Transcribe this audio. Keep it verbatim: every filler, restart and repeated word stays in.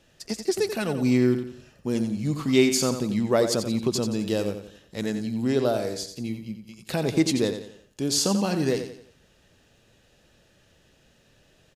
Isn't it kind of weird when you create something, you write something, you put something together, and then you realize, and you, you it kind of hits you that there's somebody that